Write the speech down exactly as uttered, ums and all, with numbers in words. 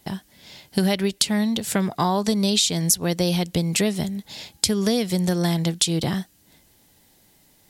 who had returned from all the nations where they had been driven, to live in the land of Judah.